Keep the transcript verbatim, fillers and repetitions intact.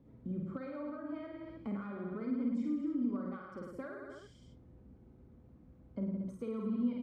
You pray over him, and I will bring him to you. You are not to search and stay obedient